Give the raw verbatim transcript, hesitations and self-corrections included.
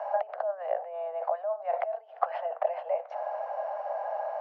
Rico de, de, de Colombia, qué rico es el tres leches.